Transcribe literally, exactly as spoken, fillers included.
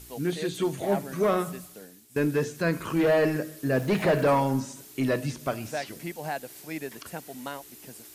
ne se sauveront point d'un destin cruel, la décadence et la disparition.